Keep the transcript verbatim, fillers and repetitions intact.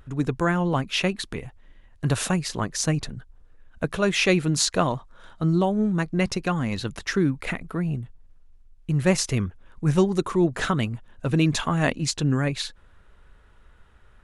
with a brow like Shakespeare and a face like Satan, a close-shaven skull and long magnetic eyes of the true cat green. Invest him with all the cruel cunning of an entire Eastern race.